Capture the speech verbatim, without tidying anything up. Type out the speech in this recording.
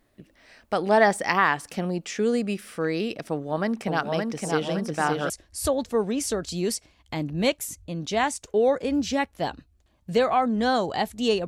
But let us ask, can we truly be free if a woman cannot a woman make decisions cannot make about decisions. her? Sold for research use and mix, ingest, or inject them. There are no F D A